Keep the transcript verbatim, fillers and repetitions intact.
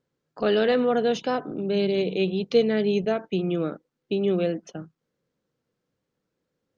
Kolore mordoxka bere egiten ari da pinua, pinu beltza.